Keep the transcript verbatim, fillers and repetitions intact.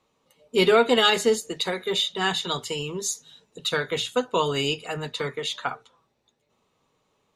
It organizes the Turkish national teams, the Turkish Football League and the Turkish Cup.